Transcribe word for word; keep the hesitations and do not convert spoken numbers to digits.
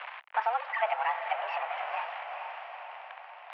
まあ、その日食べてもらってもいい仕事ですよね。